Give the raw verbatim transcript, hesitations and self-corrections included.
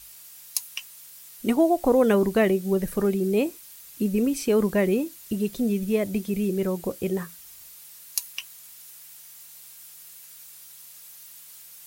Nĩ gũgũkorwo na ũrugarĩ guothe bũrũri-inĩ, ithimi cia ũrugarĩ igĩkinyĩria digirii mĩrongo ĩna.